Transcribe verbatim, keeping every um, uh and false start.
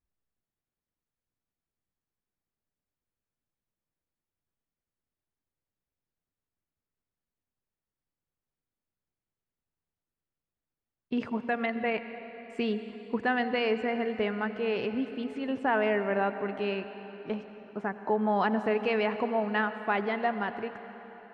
Y justamente, sí, justamente ese es el tema que es difícil saber, ¿verdad? Porque es, o sea, como, a no ser que veas como una falla en la Matrix,